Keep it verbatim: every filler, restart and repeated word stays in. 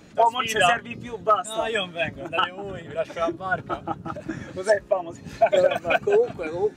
Oh, non ci servi più, basta. No, io non vengo, andate voi, vi lascio la barca. Cos'è famoso? Comunque, comunque.